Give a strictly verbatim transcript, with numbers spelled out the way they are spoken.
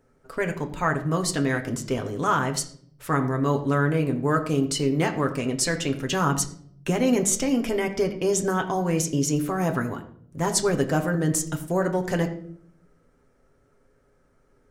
a critical part of most Americans' daily lives, from remote learning and working to networking and searching for jobs, getting and staying connected is not always easy for everyone. That's where the government's Affordable Connect